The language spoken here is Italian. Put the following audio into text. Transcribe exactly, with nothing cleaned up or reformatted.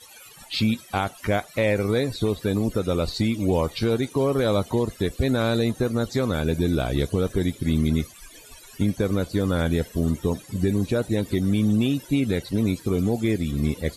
C H R, sostenuta dalla Sea-Watch, ricorre alla Corte Penale Internazionale dell'Aia, quella per i crimini internazionali appunto. Denunciati anche Minniti, l'ex ministro, e Mogherini, ex